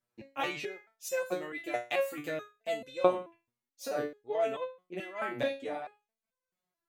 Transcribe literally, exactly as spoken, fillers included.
in Asia, South America, Africa, and beyond. So why not in our own backyard?